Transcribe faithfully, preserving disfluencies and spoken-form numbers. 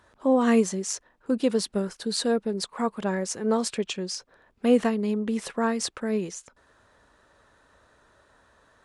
O Isis, who givest birth to serpents, crocodiles, and ostriches, may thy name be thrice praised.